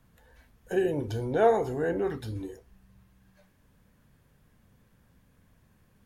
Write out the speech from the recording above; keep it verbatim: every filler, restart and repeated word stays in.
Ayen d-tenna d wayen ur d-tenni.